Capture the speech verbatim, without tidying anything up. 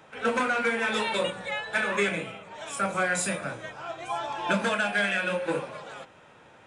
Loko na girl niya loko. Ano, Demi? Sapphire second. Loko na girl niya loko.